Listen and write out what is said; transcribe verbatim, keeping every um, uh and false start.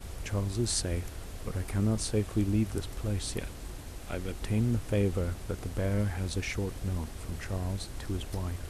Charles is safe, but I cannot safely leave this place yet. I've obtained the favor that the bearer has a short note from Charles to his wife.